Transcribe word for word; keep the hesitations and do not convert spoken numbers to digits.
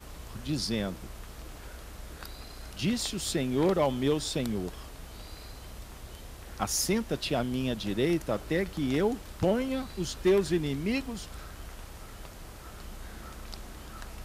dizendo: disse o Senhor ao meu Senhor: assenta-te à minha direita até que eu ponha os teus inimigos